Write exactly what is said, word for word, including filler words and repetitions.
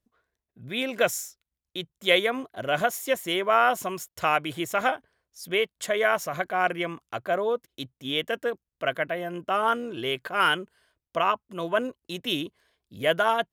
Wielgus इत्ययं रहस्यसेवासंस्थाभिः सह स्वेच्छया सहकार्यम् अकरोत् इत्येतत् प्रकटयन्तान् लेखान् प्राप्नुवन् इति यदा